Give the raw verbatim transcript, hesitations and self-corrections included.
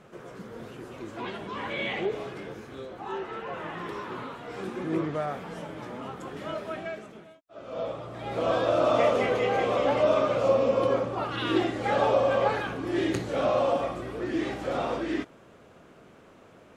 Kurwa.